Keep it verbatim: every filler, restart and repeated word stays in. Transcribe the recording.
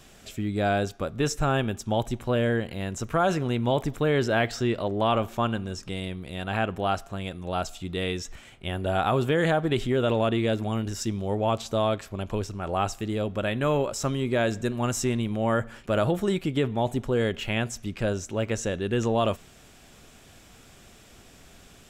for you guys, but this time it's multiplayer, and surprisingly multiplayer is actually a lot of fun in this game, and I had a blast playing it in the last few days. And uh, I was very happy to hear that a lot of you guys wanted to see more Watch Dogs when I posted my last video, but I know some of you guys didn't want to see any more. But uh, hopefully you could give multiplayer a chance, because like I said, it is a lot of